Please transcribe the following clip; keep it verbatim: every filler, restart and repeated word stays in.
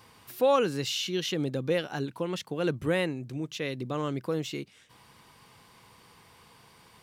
פול זה שיר שמדבר על כל מה שקורה לברן, דמות שדיברנו עליה מקודם, שהיא